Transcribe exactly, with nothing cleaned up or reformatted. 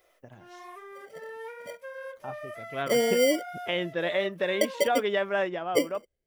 África, claro. Eh... Entré, entré en shock y ya me la llamaba Europa.